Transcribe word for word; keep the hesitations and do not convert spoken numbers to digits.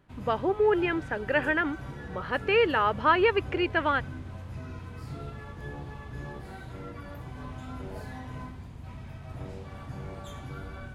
बहुमूल्यं सङ्ग्रहणं महते लाभाय विक्रीतवान्।